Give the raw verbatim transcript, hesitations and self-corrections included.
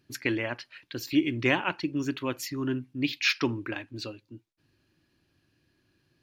uns gelehrt, dass wir in derartigen Situationen nicht stumm bleiben sollten.